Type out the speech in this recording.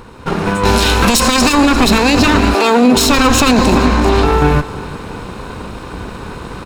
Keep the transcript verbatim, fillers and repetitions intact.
Después de una pesadilla de un ser ausente.